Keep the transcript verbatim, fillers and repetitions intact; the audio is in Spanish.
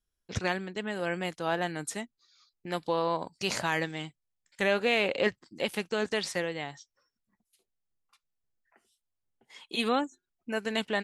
realmente me duerme toda la noche, no puedo quejarme. Creo que el efecto del tercero ya es. ¿Y vos? ¿No tenés plan?